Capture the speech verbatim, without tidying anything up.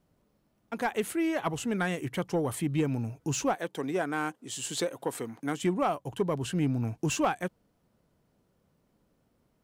Anka efri abosumi nan etwato wa fibia mu no osu a eto ne ya na isusu se ekofem nanso ewura October abosumi mu no osu a